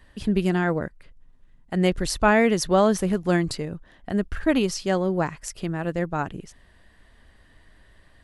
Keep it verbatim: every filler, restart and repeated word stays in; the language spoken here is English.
we can begin our work. And they perspired as well as they had learned to, and the prettiest yellow wax came out of their bodies.